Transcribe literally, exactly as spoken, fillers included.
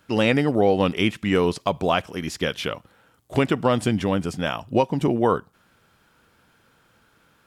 landing a role on H B O's A Black Lady sketch show. Quinta Brunson joins us now. Welcome to A Word.